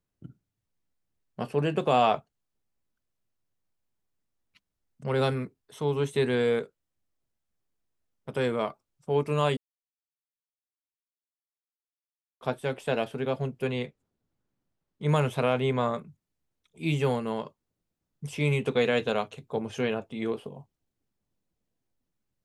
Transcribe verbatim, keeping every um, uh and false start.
まあ、それとか、俺が想像してる、例えば、フォートナイト活躍したら、それが本当に今のサラリーマン以上の収入とか得られたら結構面白いなっていう要素。